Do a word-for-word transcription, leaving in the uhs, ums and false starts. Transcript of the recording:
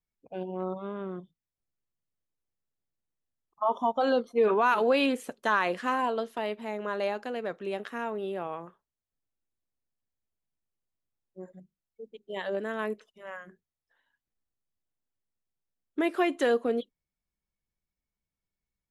อ๋ออ๋อเขาก็เลยฟีลแบบว่าอุ้ยจ่ายค่ารถไฟแพงมาแล้วก็เลยแบบเลี้ยงข้าวอย่างนี้หรออืมจริงๆอ่ะเออน่ารักจริงอ่ะไม่ค่อยเจอคนญี่